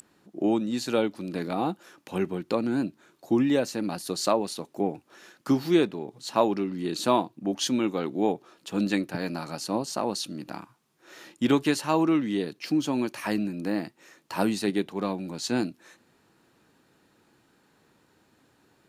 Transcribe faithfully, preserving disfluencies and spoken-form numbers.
온 이스라엘 군대가 벌벌 떠는 골리앗에 맞서 싸웠었고 그 후에도 사울을 위해서 목숨을 걸고 전쟁터에 나가서 싸웠습니다. 이렇게 사울을 위해 충성을 다했는데 다윗에게 돌아온 것은